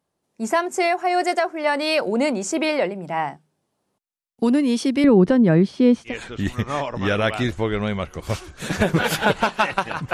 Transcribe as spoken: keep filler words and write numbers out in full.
이삼칠 화요제자 훈련이 오는 이십 일 열립니다. 오는 이십 일 오전 열 시에 시작. Y, y ahora aquí porque no hay más cojones.